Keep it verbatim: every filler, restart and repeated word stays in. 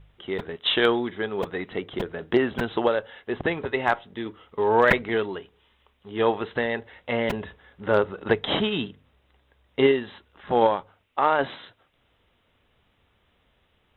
care of their children, whether they take care of their business or whatever. There's things that they have to do regularly. You understand? And the the key is for us